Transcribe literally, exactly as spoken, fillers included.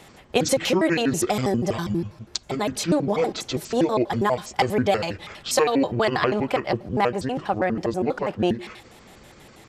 insecurities, and um, and I too want to feel enough every day. So when I look at a magazine cover and it doesn't look like me,